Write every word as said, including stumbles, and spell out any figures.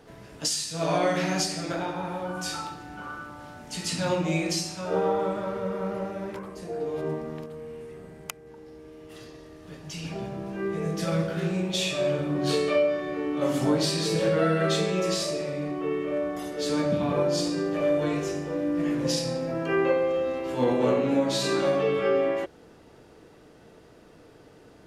A star has come out to tell me it's time to go. But deep in the dark green shadows are voices that urge me to stay. So I pause and I wait and I listen for one more sound.